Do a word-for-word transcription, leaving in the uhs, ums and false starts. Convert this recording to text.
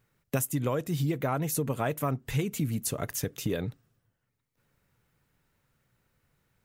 dass die Leute hier gar nicht so bereit waren, Pay-T V zu akzeptieren.